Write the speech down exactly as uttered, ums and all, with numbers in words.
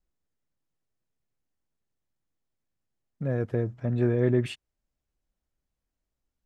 Evet, evet, bence de öyle bir şey.